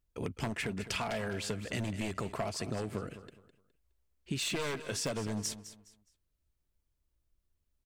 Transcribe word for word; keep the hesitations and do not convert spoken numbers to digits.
It would puncture the tires of any vehicle crossing over it. He shared a set of ins-